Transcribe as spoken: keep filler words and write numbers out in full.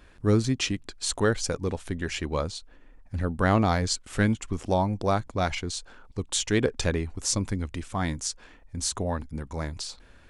Rosy-cheeked, square-set little figure she was, and her brown eyes, fringed with long black lashes, looked straight at Teddy with something of defiance and scorn in their glance.